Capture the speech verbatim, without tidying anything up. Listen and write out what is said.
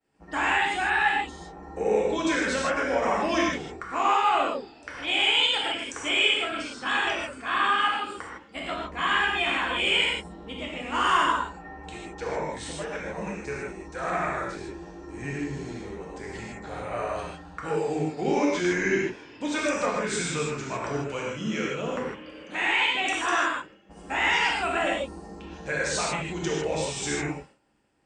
dez! O Cutter, você vai demorar muito? Vou! Ainda preciso lixar meus cabos, retocar minha raiz e depilar! Que droga, isso vai levar uma eternidade. Ih, eu vou ter que encarar. Ô, Cutter, você não tá precisando de uma companhia, não? Vem, pessoal! Espera, sua vez! É, sabe, Cutter, eu posso ser um